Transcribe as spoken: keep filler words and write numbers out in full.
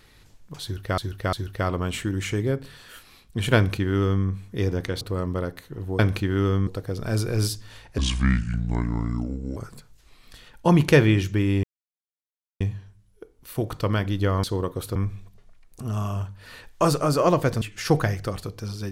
a szürke, szürke, szürke állomány sűrűséget, és rendkívül érdekes emberek voltak. Rendkívül ez, ez, ez, ez végig nagyon jó volt. Ami kevésbé fogta meg így a szórakoztam, az, az alapvetően sokáig tartott ez az egy